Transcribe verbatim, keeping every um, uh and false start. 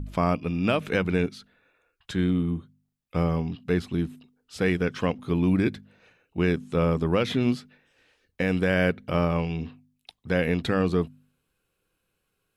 find enough evidence to um, basically say that Trump colluded with uh, the Russians, and that um, that in terms of